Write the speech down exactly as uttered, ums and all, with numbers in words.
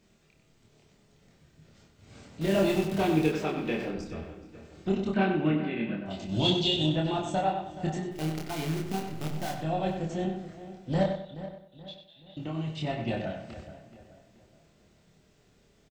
ሌላው የብርቱካን ሚደቅሳ ጉዳይ ተነስቷል። ብርቱካን ወንጀል የለባትም። ወንጀል እንደማትሰራ ፍትህ ጠንቅቃ የምትናቅ በፍትህ አደባባይ ፍትህን ለ እንደሆነች ያድጋታል።